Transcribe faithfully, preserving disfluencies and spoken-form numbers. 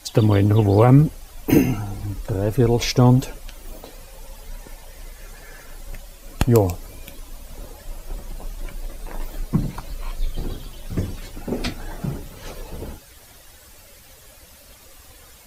Jetzt einmal noch warm, Dreiviertelstand. Ja.